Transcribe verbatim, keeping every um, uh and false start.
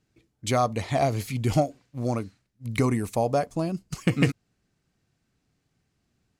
job to have if you don't want to go to your fallback plan.